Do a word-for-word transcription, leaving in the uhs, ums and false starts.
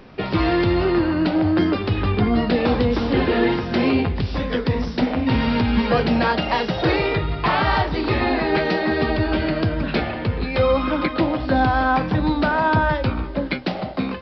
Ooh, baby, sugar is sweet, sugar is sweet, but not as sweet as you. Your heart goes out to